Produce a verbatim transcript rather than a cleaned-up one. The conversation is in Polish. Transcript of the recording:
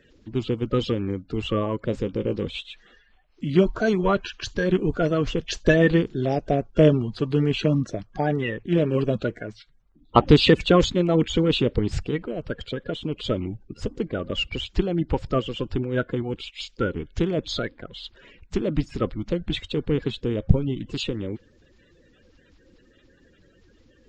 duże wydarzenie, duża okazja do radości. Yokai Watch cztery ukazał się cztery lata temu, co do miesiąca. Panie, ile można czekać? A ty się wciąż nie nauczyłeś japońskiego, a tak czekasz? No czemu? Co ty gadasz? Przecież tyle mi powtarzasz o tym Yokai Watch cztery. Tyle czekasz. Tyle byś zrobił. Tak byś chciał pojechać do Japonii i ty się nie...